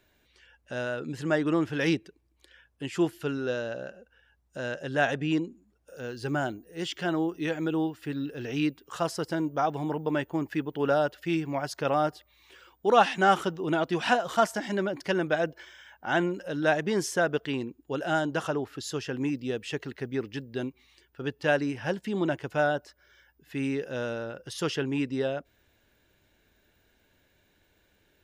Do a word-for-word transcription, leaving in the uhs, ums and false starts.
مثل ما يقولون في العيد نشوف اللاعبين زمان إيش كانوا يعملوا في العيد، خاصة بعضهم ربما يكون في بطولات فيه معسكرات وراح ناخذ ونعطي، خاصة احنا ما نتكلم بعد عن اللاعبين السابقين والآن دخلوا في السوشيال ميديا بشكل كبير جدا، فبالتالي هل في مناكفات في السوشيال ميديا؟